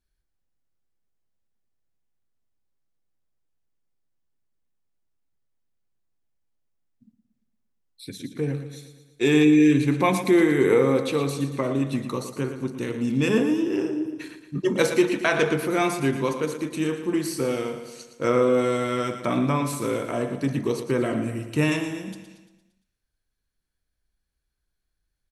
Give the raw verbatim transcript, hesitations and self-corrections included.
C'est super. Et je pense que euh, tu as aussi parlé du gospel pour terminer. Est-ce que tu as des préférences de gospel? Est-ce que tu es plus euh, euh, tendance euh, à écouter du gospel américain?